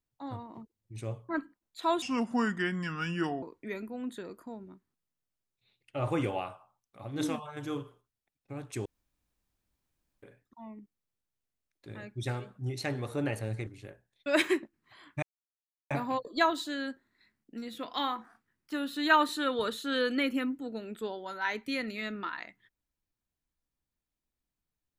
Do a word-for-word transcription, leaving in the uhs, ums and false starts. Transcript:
哦啊，哦哦，你说。那超市会给你们有员工折扣吗？呃，会有啊，啊，那时候嗯好像就嗯，对，不还可以。像你像你们喝奶茶可以不是？对，然后要是你说哦，就是要是我是那天不工作，我来店里面买，